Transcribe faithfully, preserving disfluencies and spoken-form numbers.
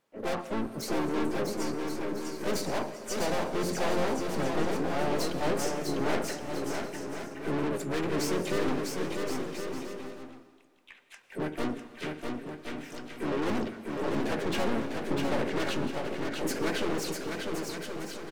Welcome to Lucas. First up, start off this call out to our house, direct, and with regular security. Connecting. In a minute, we'll connect each other, and try to connection, connection, connection, connection, connection, connection.